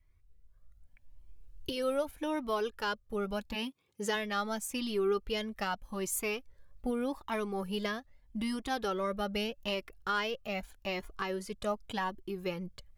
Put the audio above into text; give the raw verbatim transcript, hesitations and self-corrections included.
Eurofloorball cup পূৰ্বতে যাৰ নাম আছিল ইউৰোপীয়ান কাপ হৈছে পুৰুষ আৰু মহিলা দুয়োটা দলৰ বাবে এক আই এফ এফ আয়োজিত ক্লাব ইভেণ্ট।